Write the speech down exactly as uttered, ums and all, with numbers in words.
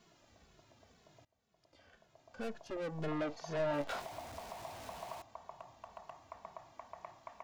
Как тебя, блядь, зовут?